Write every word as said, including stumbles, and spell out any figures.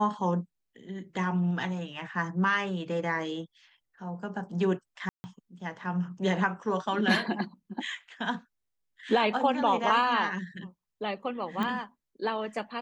พอเขาดำอะไรอย่างเงี้ยค่ะไหม้ใดๆเขาก็แบบหยุดค่ะอย่าทำอย่าทำครัวเขาเลอะค่ะหลายคนอ้นก็เลยได้บอกว่า ค่ะหลายคนบอกว่าเราจะพั